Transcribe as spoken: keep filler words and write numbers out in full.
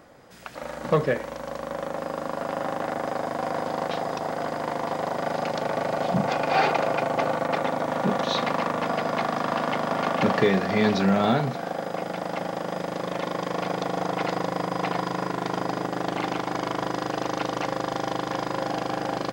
Okay. Oops. Okay, the hands are on.